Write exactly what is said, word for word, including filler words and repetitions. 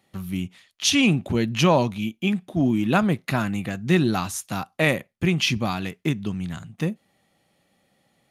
cinque giochi in cui la meccanica dell'asta è principale e dominante.